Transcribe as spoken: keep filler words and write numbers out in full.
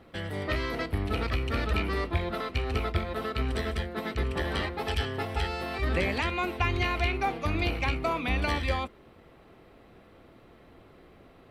De la montaña vengo con mi canto melodioso.